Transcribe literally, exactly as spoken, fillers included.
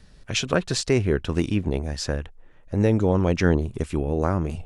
"I should like to stay here till the evening," I said, "and then go on my journey, if you will allow me."